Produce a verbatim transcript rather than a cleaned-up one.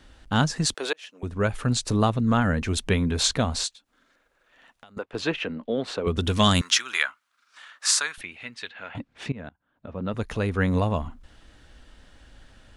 as his position with reference to love and marriage was being discussed, and the position also of the divine Julia, Sophie hinted her fear of another clavering lover.